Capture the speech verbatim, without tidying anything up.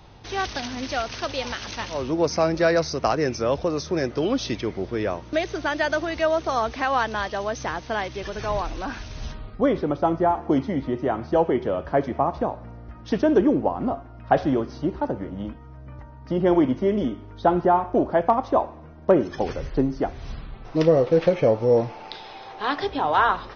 就要等很久，特别麻烦。哦，如果商家要是打点折或者送点东西，就不会要。每次商家都会给我说开完了，叫我下次来，结果都搞忘了。为什么商家会拒绝向消费者开具发票？是真的用完了，还是有其他的原因？今天为你揭秘商家不开发票背后的真相。老板儿可以开票不？啊，开票啊！